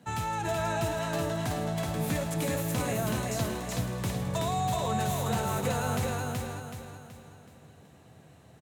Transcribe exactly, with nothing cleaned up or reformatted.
Wird gefeiert, ohne Frage.